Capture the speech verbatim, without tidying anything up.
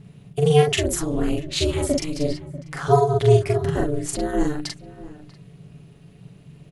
In the entrance hallway, she hesitated, coldly composed and alert.